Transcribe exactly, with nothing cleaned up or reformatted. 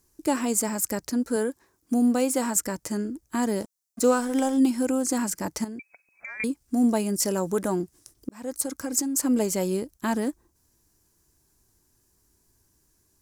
गाहाय जाहाज गाथोनफोर मुम्बाइ जाहाज गाथोन आरो जवाहरलाल नेहरू जाहाज गाथोन मुम्बाइ ओनसोलावबो दं, भारत सोरखारजों सामलायजायो आरो